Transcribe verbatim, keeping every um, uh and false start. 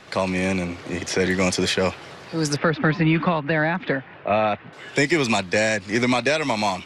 Called me in, and he said, "You're going to the show." Who was the first person you called thereafter? Uh, I think it was my dad, either my dad or my mom.